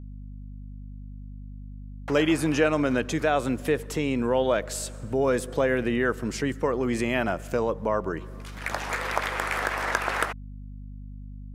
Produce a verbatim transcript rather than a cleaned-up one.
Ladies and gentlemen, the two thousand fifteen Rolex Boys Player of the Year from Shreveport, Louisiana, Philip Barbary.